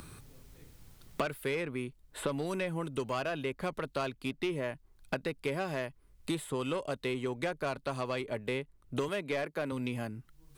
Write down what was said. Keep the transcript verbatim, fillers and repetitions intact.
ਪਰ ਫਿਰ ਵੀ, ਸਮੂਹ ਨੇ ਹੁਣ ਦੁਬਾਰਾ ਲੇਖਾ ਪੜਤਾਲ ਕੀਤੀ ਹੈ ਅਤੇ ਕਿਹਾ ਹੈ ਕਿ ਸੋਲੋ ਅਤੇ ਯੋਗਯਾਕਾਰਤਾ ਹਵਾਈ ਅੱਡੇ ਦੋਵੇਂ ਗ਼ੈਰ ਕਾਨੂੰਨੀ ਹਨ।